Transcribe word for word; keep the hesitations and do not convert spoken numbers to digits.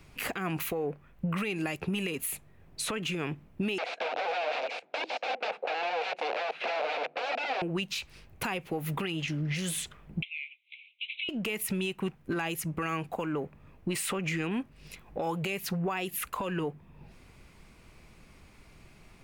am for grain like millet, sorghum, maize. Which type of grain you use. You get milk with light brown color with sorghum, or get white color